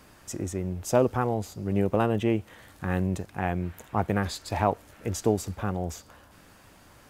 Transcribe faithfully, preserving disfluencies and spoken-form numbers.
is in solar panels and renewable energy, and um, I've been asked to help install some panels